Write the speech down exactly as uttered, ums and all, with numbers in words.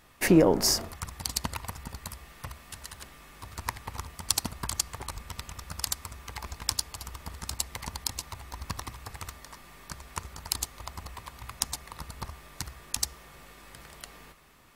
fields.